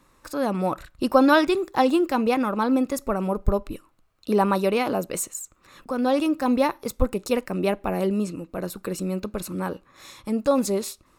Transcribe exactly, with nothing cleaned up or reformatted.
acto de amor. Y cuando alguien, alguien cambia, normalmente es por amor propio. Y la mayoría de las veces. Cuando alguien cambia es porque quiere cambiar para él mismo, para su crecimiento personal. Entonces,